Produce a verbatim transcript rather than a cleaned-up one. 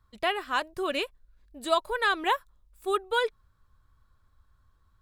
তার হাত ধরে যখন আমরা ফুটবল